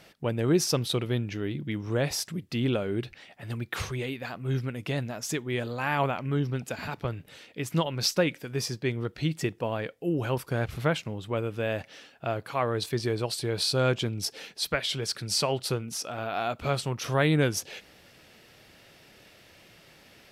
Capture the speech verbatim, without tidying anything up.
When there is some sort of injury, we rest, we deload, and then we create that movement again. That's it. We allow that movement to happen. It's not a mistake that this is being repeated by all healthcare professionals, whether they're uh, chiros, physios, osteosurgeons, specialists, consultants, uh, personal trainers.